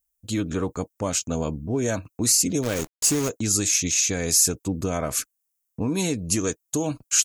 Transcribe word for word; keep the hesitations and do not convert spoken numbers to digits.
для рукопашного боя, усиливая тело и защищаясь от ударов. Умеет делать то, что